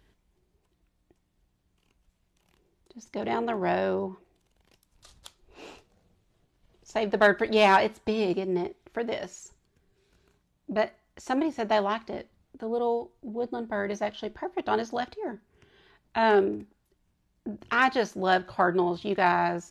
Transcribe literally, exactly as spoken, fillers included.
Just go down the row. Save the bird for, yeah, it's big, isn't it, for this? But somebody said they liked it. The little woodland bird is actually perfect on his left ear. Um, I just love cardinals, you guys.